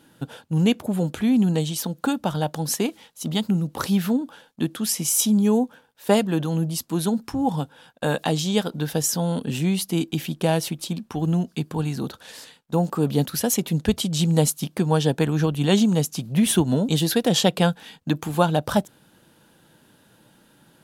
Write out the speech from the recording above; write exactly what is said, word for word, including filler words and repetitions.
Nous n'éprouvons plus, nous n'agissons que par la pensée, si bien que nous nous privons de tous ces signaux faibles dont nous disposons pour euh, agir de façon juste et efficace, utile pour nous et pour les autres. Donc euh, bien tout ça, c'est une petite gymnastique que moi j'appelle aujourd'hui la gymnastique du saumon, et je souhaite à chacun de pouvoir la pratiquer.